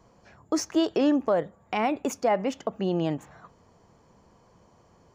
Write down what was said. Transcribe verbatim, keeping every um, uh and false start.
उसके इल्म पर एंड इस्टेब्लिश्ड ओपिनियंस